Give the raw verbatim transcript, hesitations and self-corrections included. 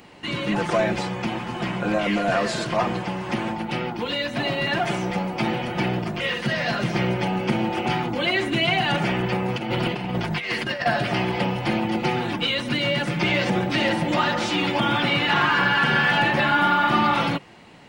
the plans, and then uh, I was just pumped. What is this? Is this? What is this? Is this? Is this? Is this what you wanted? I